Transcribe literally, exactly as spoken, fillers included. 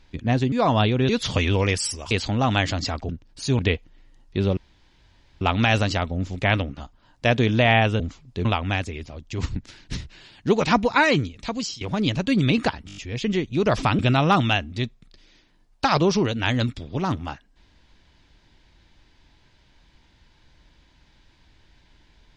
男追女娃娃有的有脆弱的时候，也从浪漫上下功使用的，比如说浪漫上下功夫感动他，但对男人对浪漫这一招就，如果他不爱你，他不喜欢你，他对你没感觉，甚至有点反跟他浪漫，就大多数人男人不浪漫。